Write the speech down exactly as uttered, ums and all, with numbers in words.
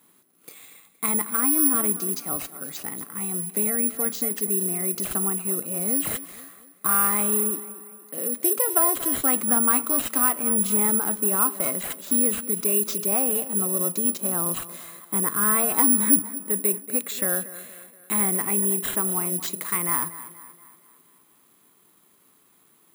And I am not a details person. I am very fortunate to be married to someone who is. I think of us as like the Michael Scott and Jim of The Office. He is the day-to-day and the little details, and I am the, the big picture, and I need someone to kind of